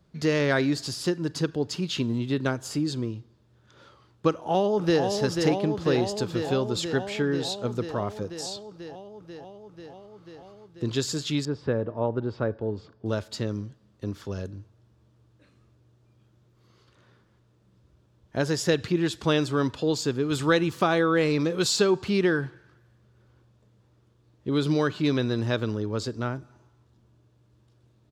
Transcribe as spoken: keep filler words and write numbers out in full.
day I used to sit in the temple teaching, and you did not seize me. But all this all has this, taken place this, to fulfill this, the scriptures this, of the prophets. Then just as Jesus said, all the disciples left him and fled. As I said, Peter's plans were impulsive. It was ready, fire, aim. It was so Peter. It was more human than heavenly, was it not?